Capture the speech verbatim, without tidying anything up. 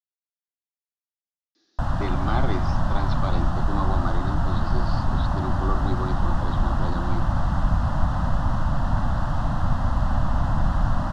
del mar es transparente como agua marina, entonces es, es, tiene un color muy bonito, me parece una playa muy